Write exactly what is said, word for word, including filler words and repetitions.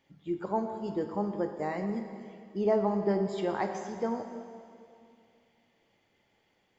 du Grand Prix de Grande-Bretagne, il abandonne sur accident